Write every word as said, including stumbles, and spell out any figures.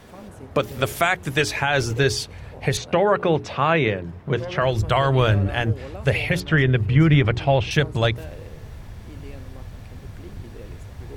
But the fact that this has this historical tie-in with Charles Darwin and the history and the beauty of a tall ship like